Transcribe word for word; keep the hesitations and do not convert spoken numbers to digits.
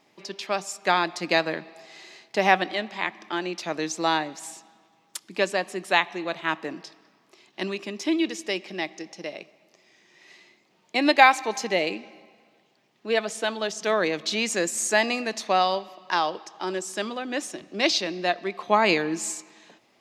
to trust God together, to have an impact on each other's lives, because that's exactly what happened. And we continue to stay connected today. In the gospel today, we have a similar story of Jesus sending the twelve out on a similar mission that requires